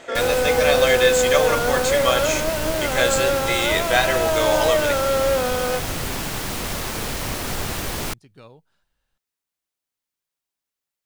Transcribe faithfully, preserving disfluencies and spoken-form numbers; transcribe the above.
And the thing that I learned is you don't want to pour too much because then the batter will go all over the... To go.